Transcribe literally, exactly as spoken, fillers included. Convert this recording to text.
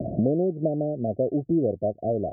मनोज मामा म्हाका उटी व्हरपाक आयला.